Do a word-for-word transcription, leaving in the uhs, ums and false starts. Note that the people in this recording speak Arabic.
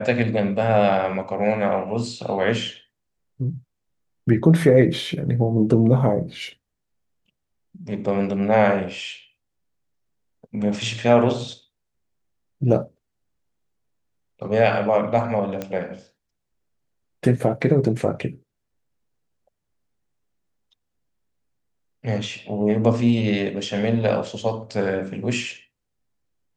تاكل جنبها مكرونة أو رز أو عيش. بيكون في عيش، يعني هو من ضمنها عيش. يبقى من ضمنها عيش. مفيش فيها رز. لا. طب هي عبارة لحمة ولا فراخ؟ تنفع كده وتنفع كده. ماشي، ويبقى فيه بشاميل أو صوصات في الوش.